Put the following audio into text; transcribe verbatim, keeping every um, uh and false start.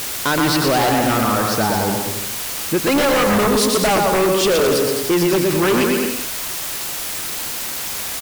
I'm just glad he's on our side. The thing I love most about both shows is the great